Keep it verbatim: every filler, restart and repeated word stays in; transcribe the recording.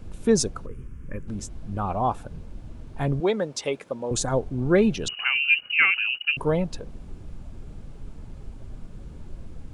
physically, at least not often. And women take the most outrageous for granted.